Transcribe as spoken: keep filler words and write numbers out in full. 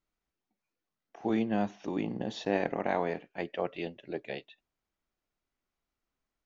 Pwy wnaeth ddwyn y sêr o'r awyr a'i dodi yn dy lygaid?